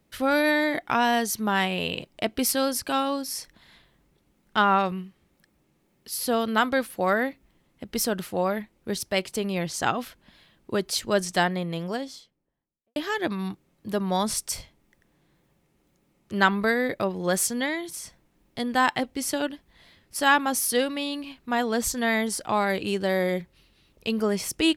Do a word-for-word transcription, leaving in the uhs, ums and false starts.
For as my episodes goes, um, so number four, episode four, respecting yourself, which was done in English, it had a, the most number of listeners in that episode. So I'm assuming my listeners are either English speakers